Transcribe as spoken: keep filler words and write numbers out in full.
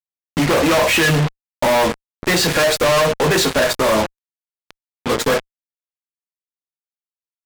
you've got the option of this effect style or this effect style. Looks like